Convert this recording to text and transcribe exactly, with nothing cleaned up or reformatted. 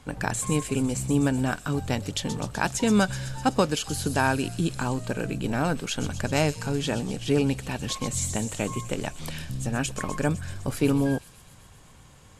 Kasnije film je sniman na autentičnim lokacijama, a podršku su dali i autor originala Dušan Makavejev kao i Želimir Žilnik, tadašnji asistent reditelja. Za naš program o filmu